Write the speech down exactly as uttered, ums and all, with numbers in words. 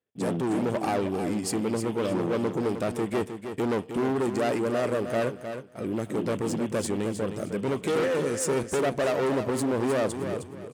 ya tuvimos algo y siempre nos recordamos cuando comentaste que en octubre ya iban a arrancar algunas que otras precipitaciones importantes. Pero ¿qué se espera para hoy, los próximos días, Julio?